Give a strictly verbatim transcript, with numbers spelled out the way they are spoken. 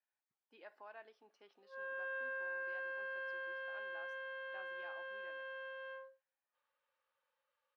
Die erforderlichen technischen Überprüfungen werden unverzüglich veranlasst, da Sie ja auch Niederländer